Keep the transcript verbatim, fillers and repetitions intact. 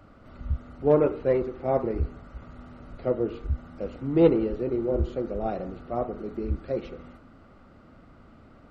One of the things that probably covers as many as any one single item is probably being patient.